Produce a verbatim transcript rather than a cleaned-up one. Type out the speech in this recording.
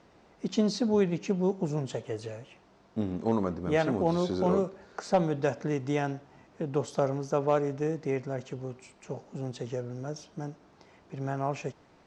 İkincisi bu idi ki, bu uzun çəkəcək. Hı, onu mən deməmişim. Yəni, onu, onu qısa müddətli deyən dostlarımız da var idi. Deyirdilər ki, bu çox uzun çəkə bilməz. Mən bir mənalı şəkildə